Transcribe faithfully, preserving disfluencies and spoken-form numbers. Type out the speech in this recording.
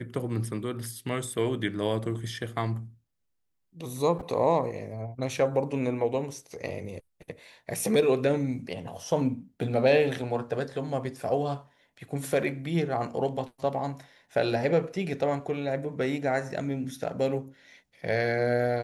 دي بتاخد من صندوق الاستثمار السعودي اللي هو تركي الشيخ عمرو. بالظبط اه، يعني انا شايف برضو ان الموضوع مست... يعني هيستمر قدام، يعني خصوصا بالمبالغ المرتبات اللي هم بيدفعوها، بيكون في فرق كبير عن اوروبا طبعا. فاللعيبه بتيجي طبعا، كل لعيب بيبقى يجي عايز يأمن مستقبله.